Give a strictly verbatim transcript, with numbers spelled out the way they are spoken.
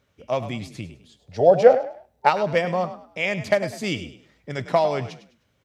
of these teams, Georgia, Alabama, and Tennessee in the college